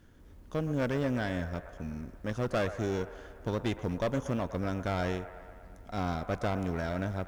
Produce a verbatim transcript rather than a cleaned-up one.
ก้อนเนื้อได้ยังไงครับผมไม่เข้าใจคือปกติผมก็เป็นคนออกกำลังกายประจำอยู่แล้วนะครับ